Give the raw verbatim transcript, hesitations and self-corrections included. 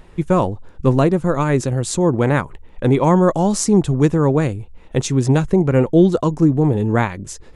She fell, the light of her eyes and her sword went out, and the armor all seemed to wither away, and she was nothing but an old ugly woman in rags.